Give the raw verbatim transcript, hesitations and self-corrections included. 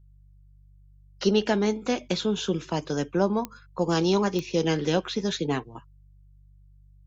Químicamente es un sulfato de plomo con anión adicional de óxido sin agua.